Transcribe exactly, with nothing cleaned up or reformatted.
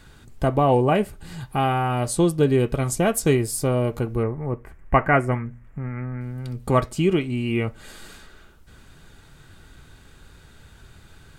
Taobao Live а, создали трансляции с как бы вот показом м- квартир и